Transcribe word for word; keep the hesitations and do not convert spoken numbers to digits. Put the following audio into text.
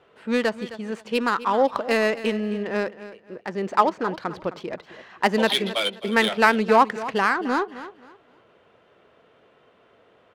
Gefühl, dass sich dieses Thema auch, äh, in äh, also ins Ausland transportiert. Also Auf jeden natü Fall, ich meine, ja. klar, New York ist klar, ne?